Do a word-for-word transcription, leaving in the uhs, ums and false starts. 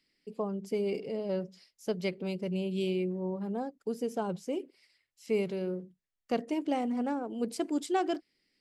कौन से अ, सब्जेक्ट में करनी है, ये वो है ना, उस हिसाब से फिर करते हैं प्लान, है ना। मुझसे पूछना अगर